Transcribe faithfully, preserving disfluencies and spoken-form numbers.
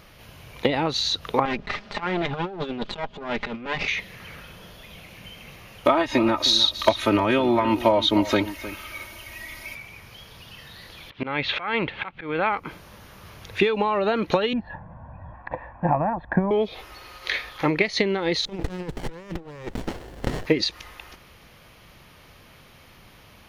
It has like tiny holes in the top like a mesh. But I think that's off an oil lamp or something. Nice find, happy with that. A few more of them please. Now that's cool. I'm guessing that is some kind of trade weight. It's